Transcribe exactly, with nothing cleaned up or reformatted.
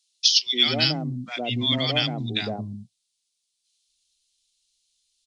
جویانم و بیمارانم بودم.